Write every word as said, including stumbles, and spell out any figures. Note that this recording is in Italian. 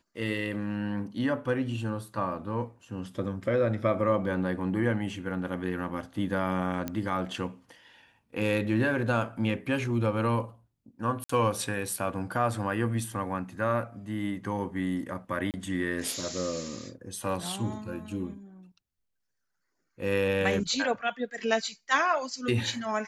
Ehm, io a Parigi sono stato, sono stato un paio d'anni fa, però vabbè, andai con due miei amici per andare a vedere una partita di calcio e devo dire la verità, mi è piaciuta, però non so se è stato un caso, ma io ho visto una quantità di topi a Parigi che è stata, è stata assurda, ti giuro. Ah. Ma E, in giro proprio per la città o solo vicino al